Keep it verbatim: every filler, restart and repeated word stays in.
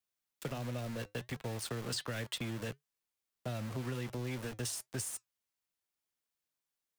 phenomenon that, that people sort of ascribe to you that um, who really believe that this this